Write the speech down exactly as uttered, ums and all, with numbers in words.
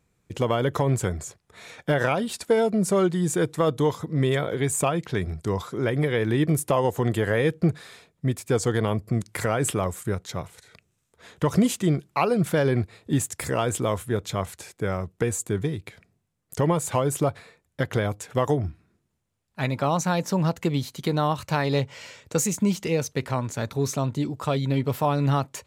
Mittlerweile Konsens. Erreicht werden soll dies etwa durch mehr Recycling, durch längere Lebensdauer von Geräten mit der sogenannten Kreislaufwirtschaft. Doch nicht in allen Fällen ist Kreislaufwirtschaft der beste Weg. Thomas Häusler erklärt, warum. Eine Gasheizung hat gewichtige Nachteile. Das ist nicht erst bekannt, seit Russland die Ukraine überfallen hat.